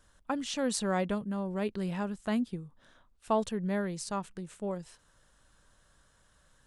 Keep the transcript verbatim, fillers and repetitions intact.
"I'm sure, sir, I don't know rightly how to thank you," faltered Mary softly forth.